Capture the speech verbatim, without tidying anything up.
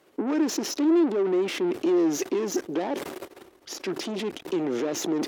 What a sustaining donation is, is that strategic investment